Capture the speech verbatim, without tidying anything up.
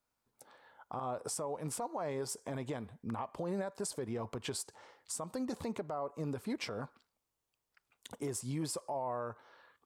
Uh, so in some ways, and again, not pointing at this video, but just something to think about in the future, is use our